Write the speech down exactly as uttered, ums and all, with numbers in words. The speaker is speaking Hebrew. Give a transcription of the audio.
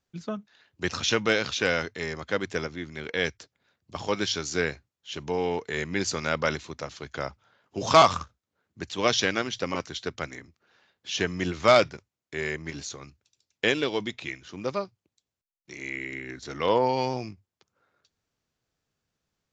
בהתחשב באיך שמכבי תל אביב נראית בחודש הזה, שבו מילסון היה באליפות אפריקה, הוכח בצורה שאינה משתמעת לשתי פנים, שמלבד מילסון, אין לרובי קין שום דבר. זה לא...